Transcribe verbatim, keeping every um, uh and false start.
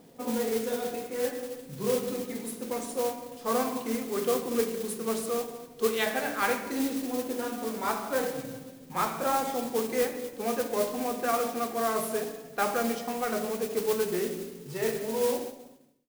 তোমরা এই জায়গা থেকে দূরত্ব কি বুঝতে পারছো, সরণ কি ওইটাও তোমরা কি বুঝতে পারছো। তো এখানে আরেকটি জিনিস তোমাদেরকে জানতে হবে, মাত্রা কি। মাত্রা সম্পর্কে তোমাদের প্রথম অধ্যায়ে আলোচনা করা আছে, তারপরে আমি সংজ্ঞাটা তোমাদেরকে বলে দেই যে কোনো